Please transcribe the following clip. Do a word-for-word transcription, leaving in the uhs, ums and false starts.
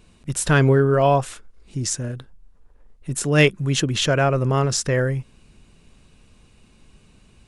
"It's time we were off," he said. "It's late. We shall be shut out of the monastery."